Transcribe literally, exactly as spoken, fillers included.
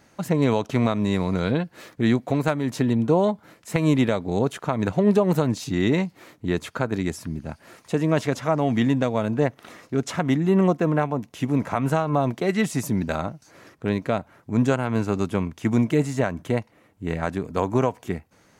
생일 워킹맘님 오늘. 그리고 육공삼일칠 님도 생일이라고 축하합니다. 홍정선 씨. 예, 축하드리겠습니다. 최진관 씨가 차가 너무 밀린다고 하는데 이 차 밀리는 것 때문에 한번 기분 감사한 마음 깨질 수 있습니다. 그러니까 운전하면서도 좀 기분 깨지지 않게 예, 아주 너그럽게